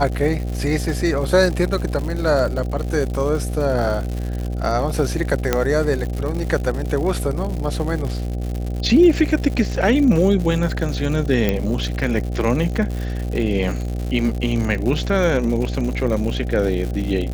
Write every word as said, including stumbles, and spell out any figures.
Ok, sí, sí, sí. O sea, entiendo que también la, la parte de toda esta, ah, vamos a decir, categoría de electrónica también te gusta, ¿no? Más o menos. Sí, fíjate que hay muy buenas canciones de música electrónica, eh, y, y me gusta, me gusta mucho la música de D J